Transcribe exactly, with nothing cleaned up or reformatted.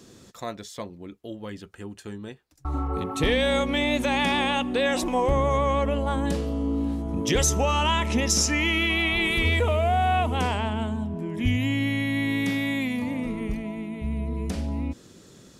kind of song will always appeal to me. You tell me that there's more to life than just what I can see. Oh, I believe.